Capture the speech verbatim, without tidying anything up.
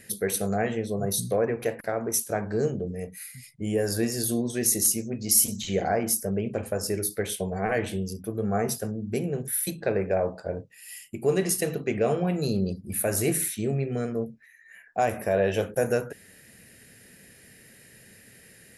nos personagens ou na história, o que acaba estragando, né? E às vezes o uso excessivo de C G Is também para fazer os personagens e tudo mais também não fica legal, cara. E quando eles tentam pegar um anime e fazer filme, mano, ai, cara, já tá, dá